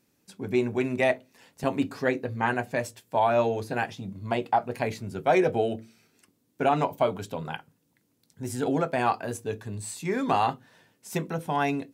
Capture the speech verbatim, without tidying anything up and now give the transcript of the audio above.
within Winget to help me create the manifest files and actually make applications available, but I'm not focused on that. This is all about, as the consumer, simplifying